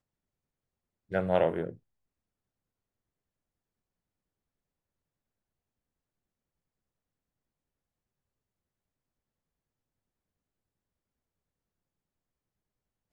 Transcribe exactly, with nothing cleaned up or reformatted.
يا نهار ابيض.